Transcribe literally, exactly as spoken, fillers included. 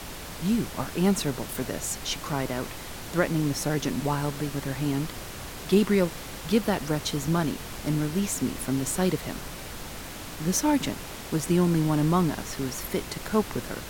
"You are answerable for this," she cried out, threatening the sergeant wildly with her hand. "Gabriel, give that wretch his money and release me from the sight of him." The sergeant was the only one among us who was fit to cope with her,